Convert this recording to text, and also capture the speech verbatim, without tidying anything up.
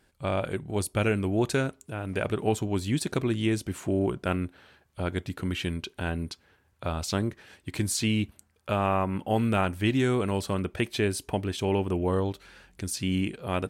uh, it was better in the water, and the Abbot also was used a couple of years before it then uh, got decommissioned and uh, sunk. You can see um, on that video and also on the pictures published all over the world, you can see uh, that